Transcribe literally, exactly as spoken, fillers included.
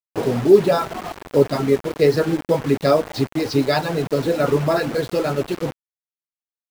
con bulla, o también porque es muy complicado, si, si ganan entonces la rumba del resto de la noche